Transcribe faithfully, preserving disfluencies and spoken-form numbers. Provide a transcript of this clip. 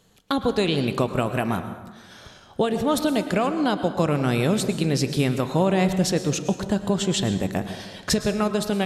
Από το ελληνικό πρόγραμμα. Ο αριθμός των νεκρών από κορονοϊό στην κινεζική ενδοχώρα έφτασε τους οκτακόσιους έντεκα, ξεπερνώντας τον